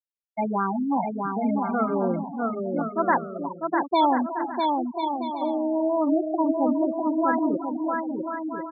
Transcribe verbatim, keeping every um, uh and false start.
จะย้ายหอจะย้ายหอเลยแล้วก็แบบก็แบบแฟนแฟนแฟนโอ้นี่แฟนผมไม่ทำว่าอยู่